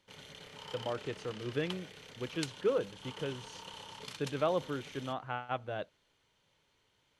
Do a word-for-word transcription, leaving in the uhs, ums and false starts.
the markets are moving, which is good because the developers should not have that